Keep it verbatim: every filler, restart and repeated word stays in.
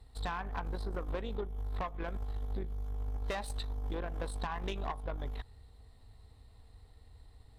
stand, and this is a very good problem to test your understanding of the mechanics.